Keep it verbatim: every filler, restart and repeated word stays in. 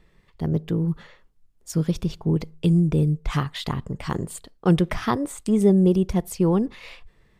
damit du so richtig gut in den Tag starten kannst. Und du kannst diese Meditation,